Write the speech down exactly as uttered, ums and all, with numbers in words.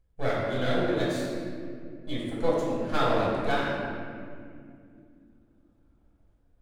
Well, you know, unless you've forgotten how I began.